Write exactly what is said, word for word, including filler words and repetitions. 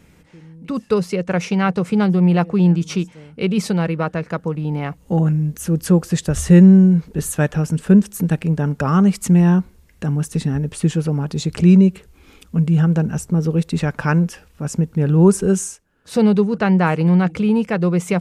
Tutto si è trascinato fino al duemilaquindici e lì sono arrivata al capolinea. Und so zog sich das hin bis zweitausendfünfzehn, da ging dann gar nichts mehr. Da musste ich in eine psychosomatische Klinik und die haben dann erst mal so richtig erkannt, was mit mir los ist. Sono dovuta andare in una clinica dove si